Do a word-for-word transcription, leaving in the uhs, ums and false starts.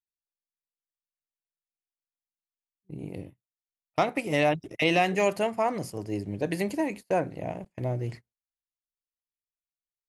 İyi. Kanka peki eğlence, eğlence ortamı falan nasıldı İzmir'de? Bizimkiler güzel ya. Fena değil.